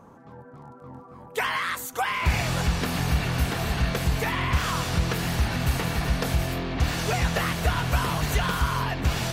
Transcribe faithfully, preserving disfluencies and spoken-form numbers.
Can I scream? Yeah! With that commotion!